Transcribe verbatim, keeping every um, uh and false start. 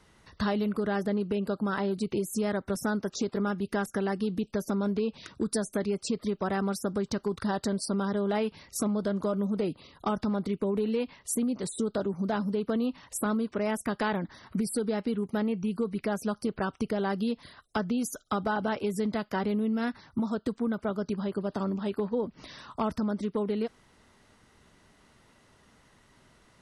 थाइल्याण्डको राजधानी बैंककमा आयोजित एसिया र प्रशान्त क्षेत्रमा विकासका लागि वित्त सम्बन्धी उच्चस्तरीय क्षेत्रीय परामर्श बैठक उद्घाटन समारोहलाई सम्बोधन गर्नुहुँदै अर्थमन्त्री पौडेलले सीमित स्रोतहरू हुँदाहुँदै पनि सामूहिक प्रयासका कारण विश्वव्यापी रूपमा नै दिगो विकास लक्ष्य प्राप्तिका लागि अदिस अबाबा एजेण्डा कार्यान्वयनमा महत्वपूर्ण प्रगति भएको बताउनु भएको हो। अर्थमन्त्री पौडेलले